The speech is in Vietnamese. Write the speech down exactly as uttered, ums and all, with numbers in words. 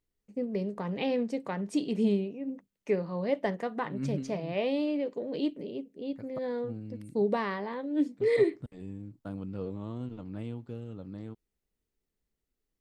Nhưng đến quán em chứ quán chị thì kiểu hầu hết toàn các bạn trẻ trẻ ấy, cũng ít ít ít Thực tập ờ, thì, phú bà lắm. thực tập thì toàn bình thường thôi, làm nail cơ, làm nail